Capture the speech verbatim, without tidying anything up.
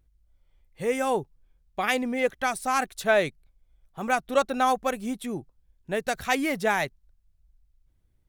हे यौ, पानिमे एकटा शार्क छैक! हमरा तुरत नाव पर घीचू नहि तँ खाइये जायत।